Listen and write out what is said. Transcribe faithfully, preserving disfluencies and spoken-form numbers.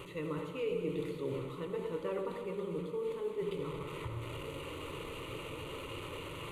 Fema tiegħi jibdlu bħal meta darba kien il-mutur tal-bidla.